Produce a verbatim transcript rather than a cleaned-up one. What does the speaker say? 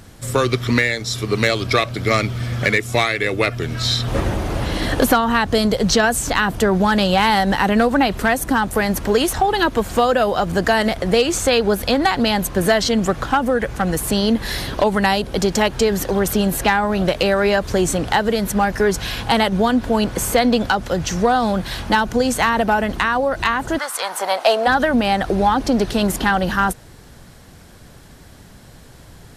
Further commands for the male to drop the gun, and they fire their weapons. This all happened just after one A M At an overnight press conference. Police holding up a photo of the gun they say was in that man's possession, recovered from the scene. Overnight, detectives were seen scouring the area, placing evidence markers, and at one point sending up a drone. Now, police add about an hour after this incident, another man walked into Kings County Hospital.